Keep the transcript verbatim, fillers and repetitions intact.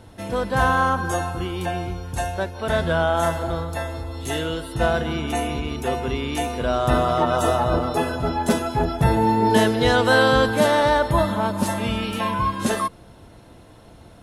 To dávno prý, tak pradávno žil starý dobrý král. Neměl velké bohatství,